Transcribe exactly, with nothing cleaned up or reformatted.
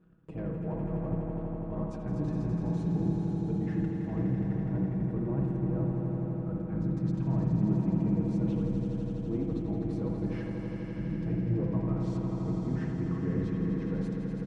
care of one another, but as it is impossible that you should find a companion for life here, and as it is time you were thinking of settling, we must not be selfish, and take you among us, but you should be creating interest.